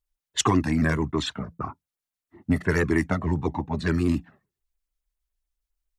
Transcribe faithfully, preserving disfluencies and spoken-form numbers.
z kontejneru do sklepa. Některé byly tak hluboko pod zemí,